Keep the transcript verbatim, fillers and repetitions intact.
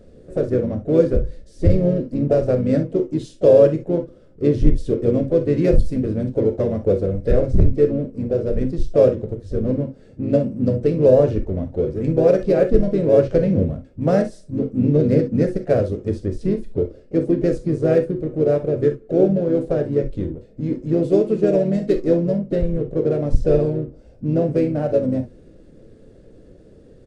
fazer uma coisa sem um embasamento histórico egípcio. Eu não poderia simplesmente colocar uma coisa na tela sem ter um embasamento histórico, porque senão não, não, não tem lógica uma coisa. Embora que arte não tem lógica nenhuma. Mas, no, no, nesse caso específico, eu fui pesquisar e fui procurar para ver como eu faria aquilo. E, e os outros, geralmente, eu não tenho programação, não vem nada na minha...